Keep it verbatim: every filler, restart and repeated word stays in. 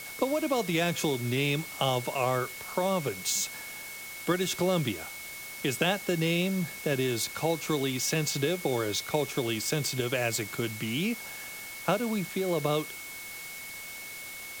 But what about the actual name of our province? British Columbia. Is that the name that is culturally sensitive, or as culturally sensitive as it could be? How do we feel about